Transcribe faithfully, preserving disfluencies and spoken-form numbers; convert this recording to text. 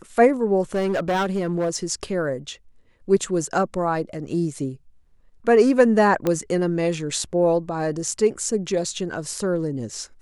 favorable thing about him was his carriage, which was upright and easy. But even that was in a measure spoiled by a distinct suggestion of surliness.